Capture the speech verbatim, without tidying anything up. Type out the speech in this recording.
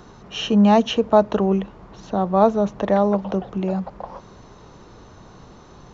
щенячий патруль сова застряла в дупле